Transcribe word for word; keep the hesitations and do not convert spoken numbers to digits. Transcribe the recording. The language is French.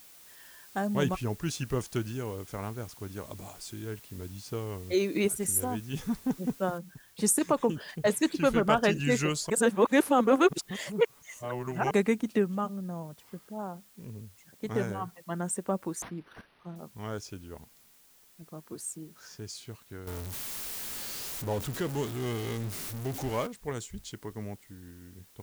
À un Ouais, et moment. puis en plus, ils peuvent te dire, euh, faire l'inverse, quoi, dire, ah bah, c'est elle qui m'a dit ça, euh, Et, et ah, c'est tu me ça. l'avais dit. Enfin, je sais pas comment. Est-ce que tu Tu peux fais vraiment partie du rester jeu sans. ça faut que femme Ah, au loin. quelqu'un qui te manque, non, tu peux pas. Mhm. Qui te Ouais, manque, maintenant, c'est pas possible. Ah, ouais, c'est dur. C'est pas possible. C'est sûr que. Bon, en tout cas, bon, euh, bon courage pour la suite. Je sais pas comment tu t'en